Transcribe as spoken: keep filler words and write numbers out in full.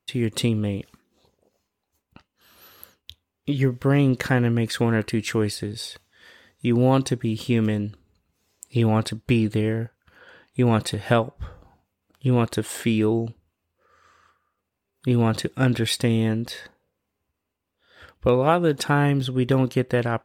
to your teammate, your brain kind of makes one or two choices. You want to be human. You want to be there. You want to help. You want to feel. You want to understand. But a lot of the times we don't get that opportunity.